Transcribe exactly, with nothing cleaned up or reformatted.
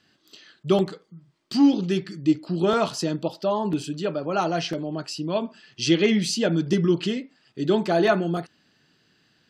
Donc, pour des, des coureurs, c'est important de se dire, ben voilà, là je suis à mon maximum, j'ai réussi à me débloquer et donc à aller à mon maximum.